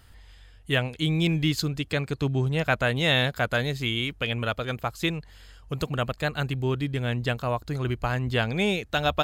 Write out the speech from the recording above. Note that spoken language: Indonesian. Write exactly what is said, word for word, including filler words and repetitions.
yang ingin disuntikan ke tubuhnya katanya, katanya sih pengen mendapatkan vaksin untuk mendapatkan antibodi dengan jangka waktu yang lebih panjang. Nih tanggapan